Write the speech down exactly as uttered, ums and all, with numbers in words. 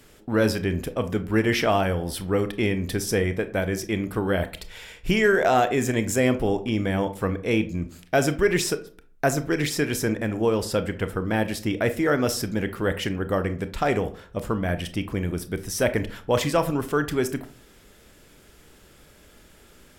resident of the British Isles wrote in to say that that is incorrect. Here uh, is an example email from Aidan. As a British As a British citizen and loyal subject of Her Majesty, I fear I must submit a correction regarding the title of Her Majesty Queen Elizabeth the Second. While she's often referred to as the